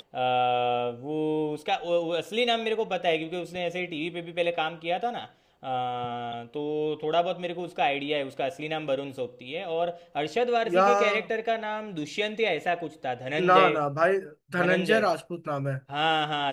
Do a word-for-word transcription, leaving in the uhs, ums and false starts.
वो उसका वो, वो असली नाम मेरे को पता है क्योंकि उसने ऐसे टीवी पे भी पहले काम किया था ना, आ, तो थोड़ा बहुत मेरे को उसका आइडिया है। उसका असली नाम वरुण सोबती है और अरशद वारसी के कैरेक्टर का नाम दुष्यंत या ऐसा कुछ था, धनंजय। ना ना भाई, धनंजय राजपूत नाम है। हाँ हाँ